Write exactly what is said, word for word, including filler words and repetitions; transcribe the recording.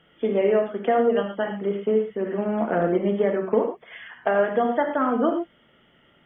qu'il y a eu entre quinze et vingt-cinq blessés selon euh, les médias locaux. Euh, dans certains autres